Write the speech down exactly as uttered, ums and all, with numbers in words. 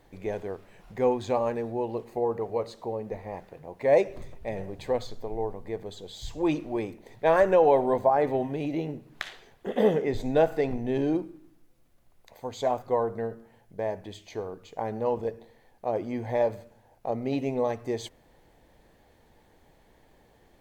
together goes on, and we'll look forward to what's going to happen, okay? And we trust that the Lord will give us a sweet week. Now, I know a revival meeting is nothing new for South Gardner Baptist Church. I know that uh, you have a meeting like this